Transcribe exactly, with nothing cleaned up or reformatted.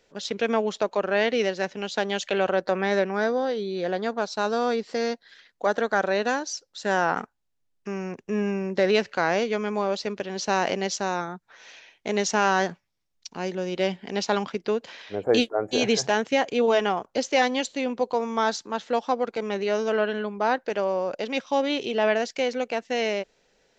Siempre me gustó correr y desde hace unos años que lo retomé de nuevo y el año pasado hice cuatro carreras, o sea, mm, mm, de diez K, ¿eh? Yo me muevo siempre en esa, en esa, en esa, ahí lo diré, en esa longitud en esa y, y distancia. distancia. Y bueno, este año estoy un poco más, más floja porque me dio dolor en lumbar, pero es mi hobby y la verdad es que es lo que hace